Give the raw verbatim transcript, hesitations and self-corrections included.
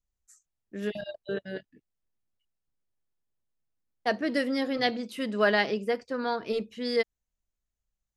Je, Ça peut devenir une habitude, voilà, exactement. Et puis,